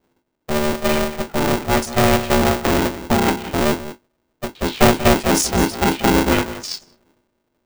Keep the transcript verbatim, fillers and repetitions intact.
restoration of the